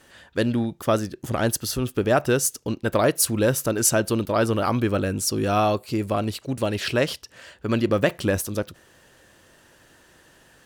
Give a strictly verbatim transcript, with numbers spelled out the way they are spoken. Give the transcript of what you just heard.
wenn du quasi von eins bis fünf bewertest und eine drei zulässt, dann ist halt so eine drei so eine Ambivalenz. So, ja, okay, war nicht gut, war nicht schlecht. Wenn man die aber weglässt und sagt,